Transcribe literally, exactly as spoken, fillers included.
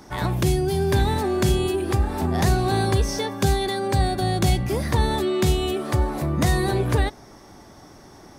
I'm feeling lonely. Oh, I wish I find a lover that could hurt me. Now I'm crying.